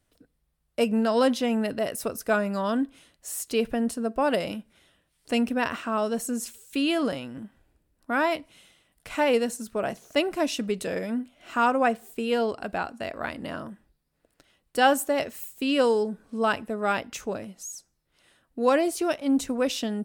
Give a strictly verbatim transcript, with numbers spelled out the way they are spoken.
acknowledging that that's what's going on, step into the body. Think about how this is feeling, right? Okay, this is what I think I should be doing. How do I feel about that right now? Does that feel like the right choice? What is your intuition